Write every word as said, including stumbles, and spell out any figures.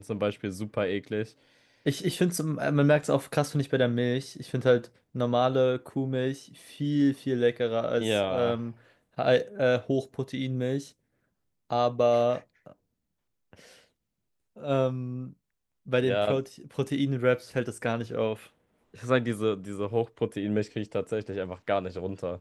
zum Beispiel super eklig. Ich, ich finde es, man merkt es auch krass, finde ich, bei der Milch. Ich finde halt normale Kuhmilch viel, viel leckerer als Ja. ähm, Hi- äh, Hochproteinmilch. Aber ähm, bei den Ja, Prote Protein-Wraps fällt das gar nicht auf. ich muss sagen, diese, diese Hochproteinmilch kriege ich tatsächlich einfach gar nicht runter.